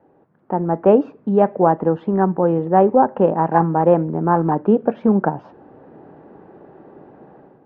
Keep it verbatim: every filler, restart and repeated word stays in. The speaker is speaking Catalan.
Tanmateix, hi ha quatre o cinc ampolles d'aigua que arrambarem demà al matí per si un cas.